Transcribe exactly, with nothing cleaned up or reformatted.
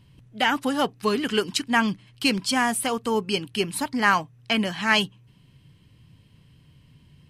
đã phối hợp với lực lượng chức năng kiểm tra xe ô tô biển kiểm soát Lào N hai